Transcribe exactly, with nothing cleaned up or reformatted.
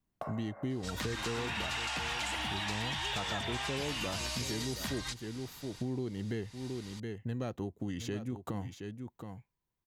bíi pé òun fẹ́ tẹ́wọ́ gbà, ṣùgbọ́n kàkà tó tẹ́wọ́ gbà níṣe ló fò níṣe ló fò kúrò níbẹ̀ kúrò níbẹ̀ nígbà tó kù ìṣẹ́jú kan ìṣẹ́jú kan.